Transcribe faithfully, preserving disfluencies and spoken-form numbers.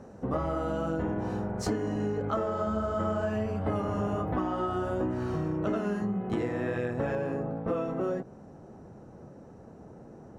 满慈爱和满恩典和